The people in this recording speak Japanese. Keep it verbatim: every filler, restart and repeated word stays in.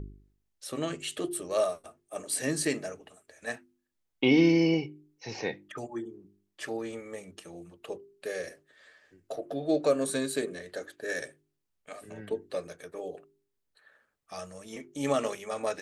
その一つは、あの、先生になることなんだよね。ええ、先生。教員、教員免許を取って、国語科の先生になりたくて、あの、取っうん。たんだけど、あの、い今の今まで